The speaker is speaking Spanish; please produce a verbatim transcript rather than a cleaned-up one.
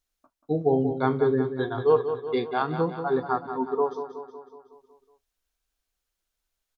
Hubo un cambio de entrenador, llegando Alejandro Gross.